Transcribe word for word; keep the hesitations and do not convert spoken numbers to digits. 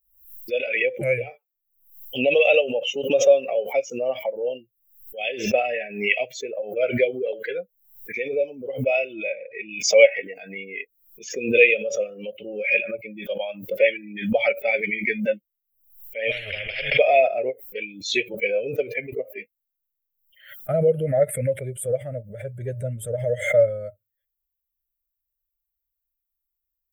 زي الارياف وبتاع. انما بقى لو مبسوط مثلا او حاسس ان انا حران وعايز بقى يعني افصل او غير جوي او كده، بتلاقيني دايما بروح بقى السواحل، يعني اسكندريه مثلا، مطروح، الاماكن دي. طبعا انت فاهم ان البحر بتاعها جميل جدا، فاهم؟ انا بحب بقى اروح في الصيف وكده. وانت بتحب تروح فين؟ انا برضو معاك في النقطه دي بصراحه. انا بحب جدا بصراحه اروح